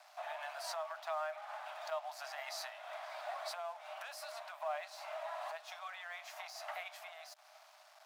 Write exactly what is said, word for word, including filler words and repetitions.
and in the summertime, doubles as A C. So this is a device that you go to your H V A C